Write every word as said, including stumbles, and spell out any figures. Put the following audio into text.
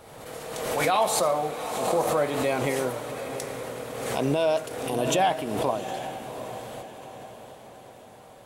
We also incorporated down here a nut and a jacking plate.